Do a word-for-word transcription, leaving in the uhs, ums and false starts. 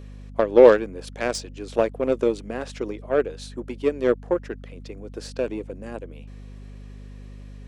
Our Lord in this passage is like one of those masterly artists who begin their portrait painting with the study of anatomy.